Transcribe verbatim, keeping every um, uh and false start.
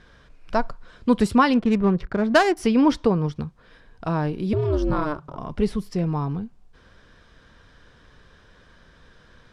Так? Ну, то есть маленький ребёночек рождается, ему что нужно? А, ему нужно присутствие мамы.